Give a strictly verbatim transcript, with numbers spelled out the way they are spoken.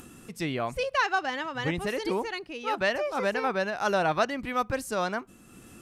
Inizio io. Sì, dai, va bene, va bene. Posso iniziare tu? Anche io. Va bene, sì, va sì, bene, sì. va bene. Allora, vado in prima persona.